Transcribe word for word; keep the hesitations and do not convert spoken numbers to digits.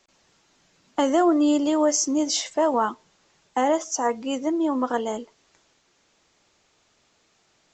Ad awen-yili wass-nni d ccfawa, ara tettɛeggidem i Umeɣlal.